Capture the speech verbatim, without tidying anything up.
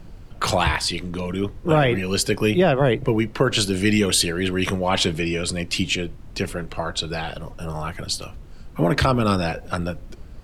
class you can go to, right? Realistically, yeah, right. But we purchased a video series where you can watch the videos and they teach you different parts of that and, and all that kind of stuff. I want to comment on that on the